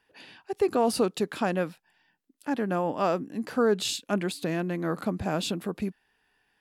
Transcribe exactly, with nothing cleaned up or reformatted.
I think also to kind of, I don't know, uh, encourage understanding or compassion for people.